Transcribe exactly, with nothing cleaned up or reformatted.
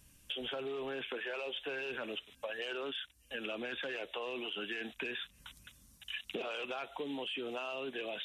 Un saludo muy especial a ustedes, a los compañeros en la mesa y a todos los oyentes. La verdad, conmocionado y devastado